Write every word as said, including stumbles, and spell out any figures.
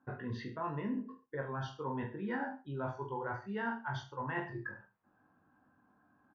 principalment per l'astrometria i la fotografia astromètrica.